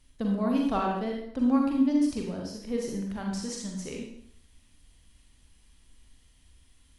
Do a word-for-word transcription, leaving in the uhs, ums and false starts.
The more he thought of it, the more convinced he was of his inconsistency.